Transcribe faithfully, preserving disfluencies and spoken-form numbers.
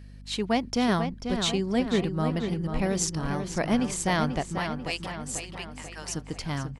She went down, she went down but she lingered down, a moment in the peristyle for any sound that might wake the sleeping echoes of the town.